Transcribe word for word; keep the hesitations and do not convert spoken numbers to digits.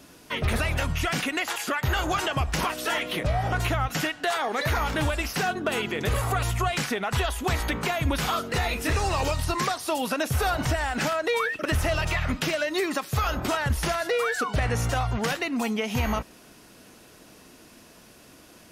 Cause ain't no joke in this track, no wonder my butt's aching. I can't sit down, I can't do any sunbathing. It's frustrating, I just wish the game was updated. All I want's some muscles and a suntan, honey. But it's hell I get them killing you's a fun plan, sonny. So better start running when you hear my